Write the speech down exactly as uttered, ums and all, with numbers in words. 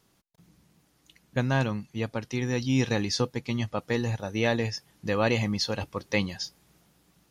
Ganaron y a partir de allí realizó pequeños papeles radiales de varias emisoras porteñas.